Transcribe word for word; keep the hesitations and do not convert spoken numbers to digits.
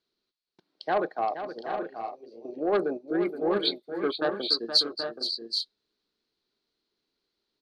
Caldecott Caldecott more than three fourths for preferences.